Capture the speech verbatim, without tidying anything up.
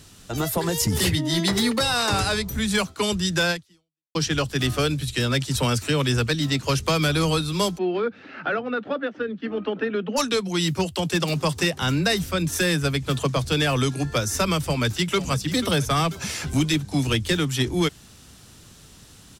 informatique. Bidi bidi ou bah, avec plusieurs candidats qui ont décroché leur téléphone, puisqu'il y en a qui sont inscrits, on les appelle, ils décrochent pas malheureusement pour eux. Alors on a trois personnes qui vont tenter le drôle de bruit pour tenter de remporter un iPhone seize avec notre partenaire, le groupe Sam Informatique. Le principe est très simple, vous découvrez quel objet ou